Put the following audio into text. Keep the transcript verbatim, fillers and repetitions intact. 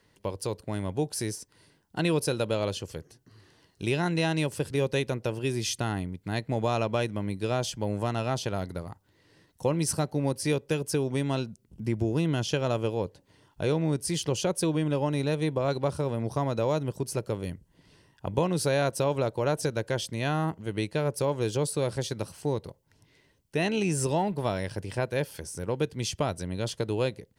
פרצות כמו עם הבוקסיס, אני רוצה לדבר על השופט. לירן דיאני הופך להיות איתן תבריזי שתיים, מתנהג כמו בעל הבית במגרש במובן הרע של ההגדרה. כל משחק הוא מוציא יותר צהובים על דיבורים מאשר על עבירות. היום הוא הוציא שלושה צהובים לרוני לוי, ברק בחר ומוחמד עווד מחוץ לקווים. הבונוס היה הצהוב לאקולציה דקה שנייה, ובעיקר הצהוב לג'וסו אחרי שדחפו אותו. תן לי זרום כבר, חתיכת אפס, זה לא בית משפט, זה מגרש כדורגל.